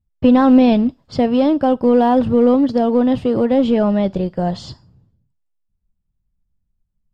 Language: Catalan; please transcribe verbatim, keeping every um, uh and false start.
Finalment, sabien calcular els volums d'algunes figures geomètriques.